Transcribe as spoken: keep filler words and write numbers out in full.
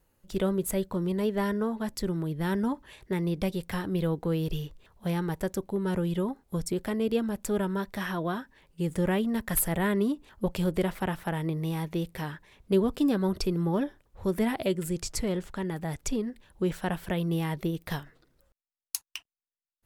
Kilomita ikũmi na ithano gaturumo ithano na nĩ ndagĩka mĩrongo ĩrĩ. Oya matatũ kuma Ruiru gũtuĩkanĩria matũra ma Kahawa, Githurai na Kasarani ũkĩhũthĩra barabara nene ya Thika. Nĩguo kinya Mountain Mall, hũthĩra exit twelve kana thirteen wĩ barabara-inĩ ya Thika.